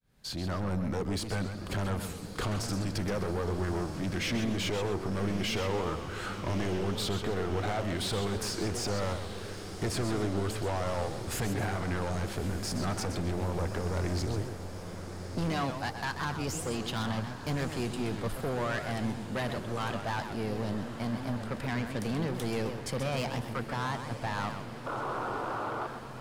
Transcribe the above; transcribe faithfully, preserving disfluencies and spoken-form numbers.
So, you know, and that we spent kind of constantly together, whether we were either shooting the show or promoting the show or on the awards circuit or what have you. So it's it's uh, it's a really worthwhile thing to have in your life, and it's not something you want to let go that easily. You know, obviously, John, I've interviewed you before and read a lot about you, and, and, and preparing for the interview today, I forgot about